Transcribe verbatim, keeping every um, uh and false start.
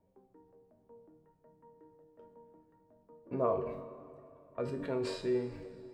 Now, as you can see,